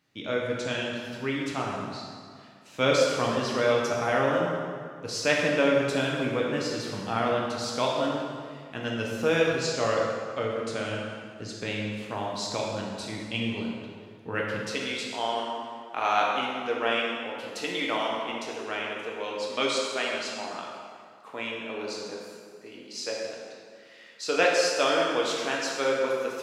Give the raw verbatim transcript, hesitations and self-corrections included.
He overturned three times. First from Israel to Ireland. The second overturn we witness is from Ireland to Scotland. And then the third historic overturn has been from Scotland to England, where it continues on uh, in the reign, or continued on into the reign of the world's most famous monarch, Queen Elizabeth the Second. So that stone was transferred with the